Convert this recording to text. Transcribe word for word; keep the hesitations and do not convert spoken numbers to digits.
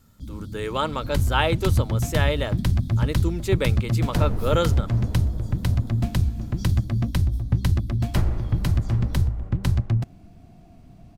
दुर्दैवान म्हाका जायत्यो समस्या आयल्यात आनी तुमचे बँकेची म्हाका गरज ना.